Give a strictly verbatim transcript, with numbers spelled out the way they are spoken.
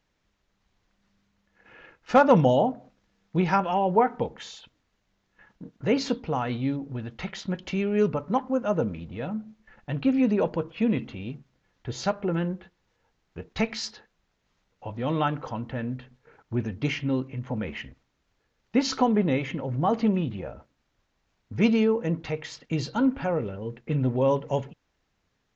Furthermore, we have our workbooks. They supply you with the text material, but not with other media, and give you the opportunity to supplement the text of the online content with additional information. This combination of multimedia, video and text, is unparalleled in the world of